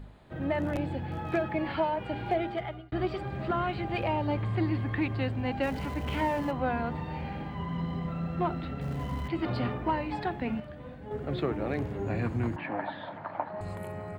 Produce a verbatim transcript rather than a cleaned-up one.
Memories, broken hearts, a fairy tale ending, so they just fly through the air like silly little creatures and they don't have a care in the world. What? What is it, Jack? Why are you stopping? I'm sorry, darling. I have no choice.